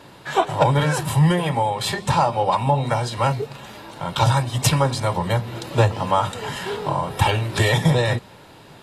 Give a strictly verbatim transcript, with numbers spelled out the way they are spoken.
오늘은 분명히 뭐 싫다, 뭐 안 먹는다 하지만 가서 한 이틀만 지나보면 네. 아마 어, 달게 네.